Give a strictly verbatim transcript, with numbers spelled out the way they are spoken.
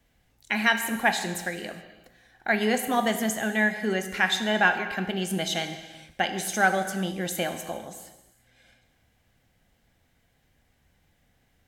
I have some questions for you. Are you a small business owner who is passionate about your company's mission, but you struggle to meet your sales goals?